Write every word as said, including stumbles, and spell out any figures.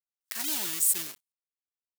Kama unisini.